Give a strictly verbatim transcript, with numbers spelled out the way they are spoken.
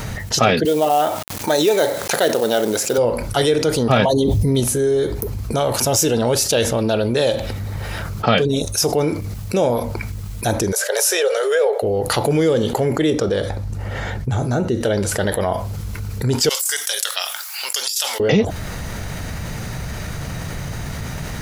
ちょっと車、はい、まあ、家が高いところにあるんですけど、上げるときにたまに水のその水路に落ちちゃいそうになるんで、はい、本当にそこのなんていうんですかね、水路の上をこう囲むようにコンクリートで な, なんて言ったらいいんですかね、この道を作ったりとか、本当に下も上も